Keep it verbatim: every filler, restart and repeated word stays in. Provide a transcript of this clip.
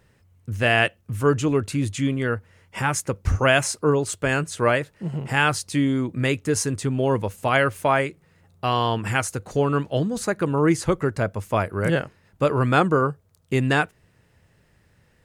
that Virgil Ortiz Junior has to press Errol Spence, right? Mm-hmm. Has to make this into more of a firefight, um, has to corner him, almost like a Maurice Hooker type of fight, right? Yeah. But remember, in that